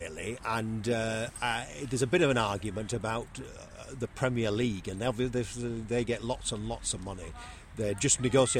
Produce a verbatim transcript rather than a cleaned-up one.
Really, and uh, uh, there's a bit of an argument about uh, the Premier League, and they they get lots and lots of money. They're just negotiating